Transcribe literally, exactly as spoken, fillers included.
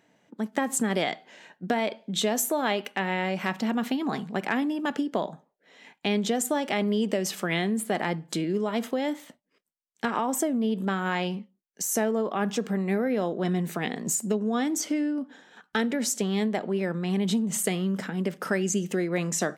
Like, that's not it. But just like I have to have my family, like I need my people. And just like I need those friends that I do life with, I also need my solo entrepreneurial women friends, the ones who understand that we are managing the same kind of crazy three-ring circus.